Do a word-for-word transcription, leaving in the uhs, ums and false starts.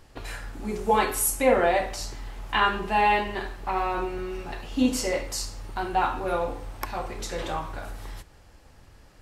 with white spirit and then um, heat it, and that will help it to go darker.